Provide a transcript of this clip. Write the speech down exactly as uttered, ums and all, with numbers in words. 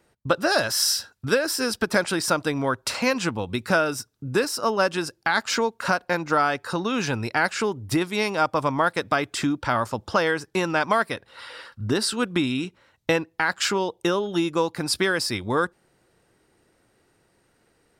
But this, this is potentially something more tangible because this alleges actual cut-and-dry collusion, the actual divvying up of a market by two powerful players in that market. This would be an actual illegal conspiracy. We're